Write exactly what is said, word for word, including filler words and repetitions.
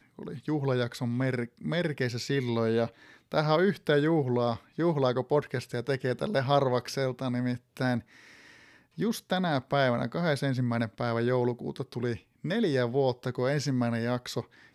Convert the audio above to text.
Oli juhlajakson mer- merkeissä silloin, ja tämähän on yhtä juhlaa, juhlaa kun podcastia tekee tälle harvakselta, nimittäin just tänä päivänä, kahdeskymmenesensimmäinen päivä joulukuuta tuli neljä vuotta, kun ensimmäinen jakso